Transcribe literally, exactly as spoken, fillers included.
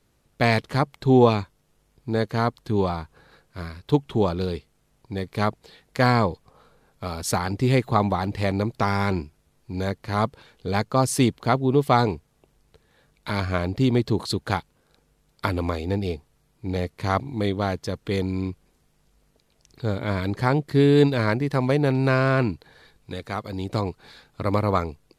แปดครับถั่วนะครับถั่วทุกถั่วเลยนะครับเก้าสารที่ให้ความหวานแทนน้ำตาลนะครับและก็สิบครับคุณผู้ฟังอาหารที่ไม่ถูกสุขอนามัยนั่นเองนะครับไม่ว่าจะเป็นอาหารค้างคืนอาหารที่ทำไว้นานๆนะครับอันนี้ต้องระมัดระวัง